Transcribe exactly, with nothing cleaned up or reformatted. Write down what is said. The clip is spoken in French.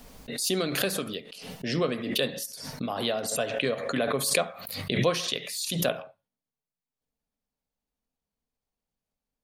Simon Kresowiec joue avec des pianistes, Maria Szwajger-Kułakowska et Wojciech Świtała.